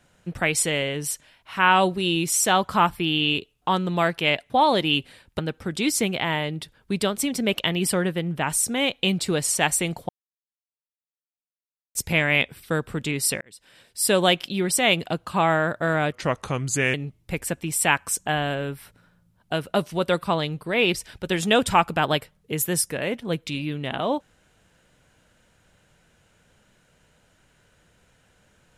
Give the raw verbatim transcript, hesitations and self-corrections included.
prices, how we sell coffee on the market, quality, but on the producing end, we don't seem to make any sort of investment into assessing quality transparent for producers. So like you were saying, a car or a truck comes in and picks up these sacks of of of what they're calling grapes, but there's no talk about like, is this good? Like, do you know?